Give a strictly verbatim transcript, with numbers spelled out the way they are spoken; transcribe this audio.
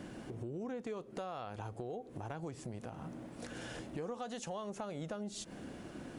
오래되었다라고 말하고 있습니다. 여러 가지 정황상 이 당시